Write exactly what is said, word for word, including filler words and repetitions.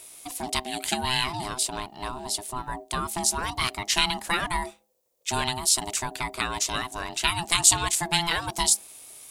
From W Q A L, you also might know him as a former Dolphins linebacker, Channing Crowder, joining us in the TrueCare College Live line. Channing, thanks so much for being on with us.